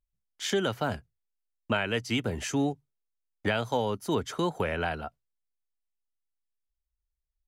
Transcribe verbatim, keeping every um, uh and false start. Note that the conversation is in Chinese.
吃了饭，买了几本书，然后坐车回来了。